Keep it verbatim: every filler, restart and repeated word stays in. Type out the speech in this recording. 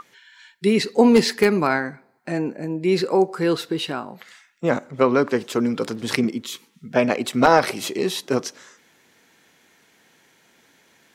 Die is onmiskenbaar en, en die is ook heel speciaal. Ja, wel leuk dat je het zo noemt, dat het misschien iets, bijna iets magisch is. Dat